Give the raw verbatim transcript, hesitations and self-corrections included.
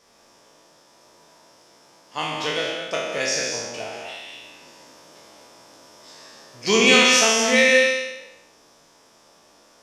हम जगत तक कैसे पहुंचाए, दुनिया समझे